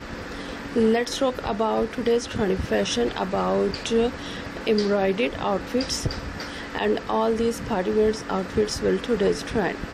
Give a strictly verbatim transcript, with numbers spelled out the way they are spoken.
Let's talk about today's trendy fashion about uh, embroidered outfits, and all these party wear outfits will today's trend.